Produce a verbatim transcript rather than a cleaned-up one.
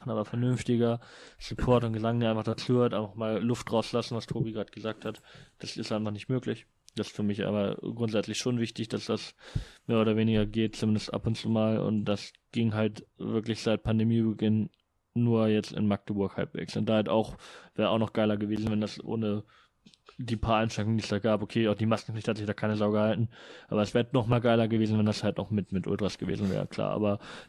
aber vernünftiger Support und Gesang, der einfach dazu hat, auch mal Luft rauslassen, was Tobi gerade gesagt hat. Das ist einfach nicht möglich. Das ist für mich aber grundsätzlich schon wichtig, dass das mehr oder weniger geht, zumindest ab und zu mal. Und das ging halt wirklich seit Pandemiebeginn nur jetzt in Magdeburg halbwegs. Und da halt auch, wäre auch noch geiler gewesen, wenn das ohne die paar Einschränkungen, die es da gab, okay, auch die Maskenpflicht hat sich da keine Sau gehalten, aber es wäre noch mal geiler gewesen, wenn das halt noch mit mit Ultras gewesen wäre, klar, aber